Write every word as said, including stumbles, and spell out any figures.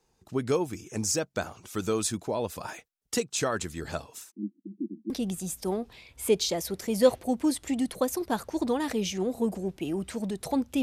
Wegovy and Zepbound for those who qualify. Take charge of your health. Existant, cette chasse au trésor propose plus de trois cents parcours dans la région regroupés autour de trente